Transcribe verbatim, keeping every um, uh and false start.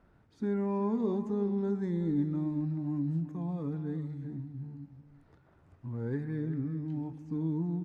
صراط الذين أنعمت عليهم غير المغضوب